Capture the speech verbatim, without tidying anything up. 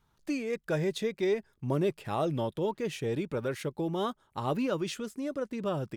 એક કહે છે કે, મને ખ્યાલ નહોતો કે શેરી પ્રદર્શકોમાં આવી અવિશ્વસનીય પ્રતિભા હતી.